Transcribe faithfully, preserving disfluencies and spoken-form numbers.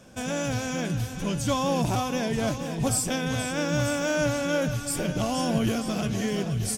تو جوهره حسین صدای منی